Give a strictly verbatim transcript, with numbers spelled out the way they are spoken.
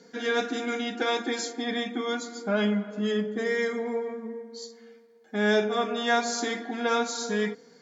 et in unitate Spiritus Sancti Deus, per omnia saecula saecula.